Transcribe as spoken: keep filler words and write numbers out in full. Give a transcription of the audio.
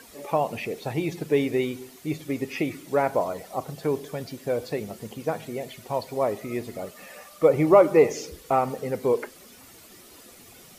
partnership. So he used to be the he used to be the chief rabbi up until twenty thirteen. I think he's actually actually passed away a few years ago. But he wrote this um, in a book.